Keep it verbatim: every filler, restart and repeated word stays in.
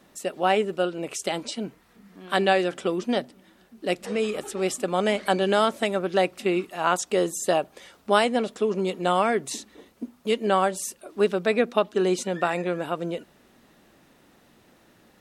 So why they build an extension mm. and now they're closing it? Like, to me, it's a waste of money. And another thing I would like to ask is uh, why they're not closing Newtownards? Newtownards, we have a bigger population in Bangor than we have in Newton.